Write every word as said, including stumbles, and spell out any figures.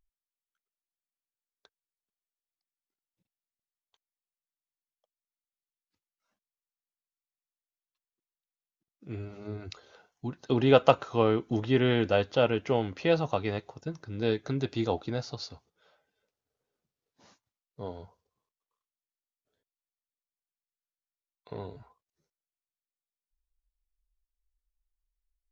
음, 우리, 우리가 딱 그걸 우기를 날짜를 좀 피해서 가긴 했거든. 근데 근데 비가 오긴 했었어. 어, 어,